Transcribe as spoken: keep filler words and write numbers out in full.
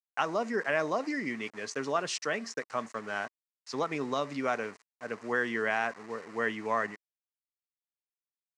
I love your, and I love your uniqueness. There's a lot of strengths that come from that. So let me love you out of, out of where you're at, where, where you are in your